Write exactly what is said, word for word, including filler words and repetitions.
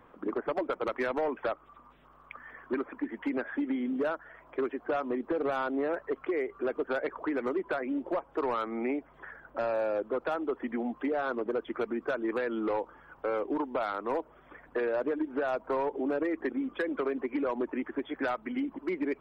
Questa volta per la prima volta Velocity si tiene a Siviglia, che è una città mediterranea e che la cosa, ecco qui la novità, in quattro anni eh, dotandosi di un piano della ciclabilità a livello eh, urbano, eh, ha realizzato una rete di centoventi chilometri di piste ciclabili bidirezioni